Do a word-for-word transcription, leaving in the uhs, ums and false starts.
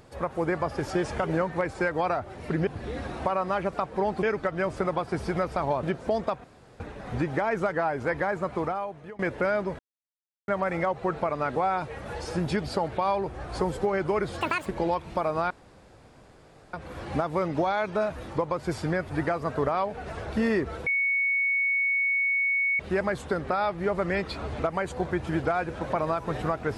Para poder abastecer esse caminhão que vai ser agora o primeiro. O Paraná já está pronto, o primeiro caminhão sendo abastecido nessa rota. De ponta de gás a gás, é gás natural, biometano, Maringá, o Porto Paranaguá, sentido São Paulo, são os corredores que colocam o Paraná na vanguarda do abastecimento de gás natural, que, que é mais sustentável e, obviamente, dá mais competitividade para o Paraná continuar crescendo.